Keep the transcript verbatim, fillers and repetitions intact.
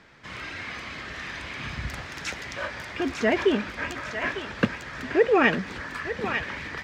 Good doggy. Good doggy. Good one. Good one.